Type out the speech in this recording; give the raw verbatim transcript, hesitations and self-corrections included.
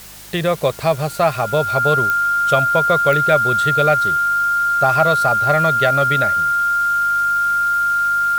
ଲୋକଟିର କଥାଭାଷା ହାବଭାବରୁ ଚମ୍ପକକଳିକା ବୁଝିଗଲା ଯେ, ତାହାର ସାଧାରଣ ଜ୍ଞାନ ବି ନାହିଁ ।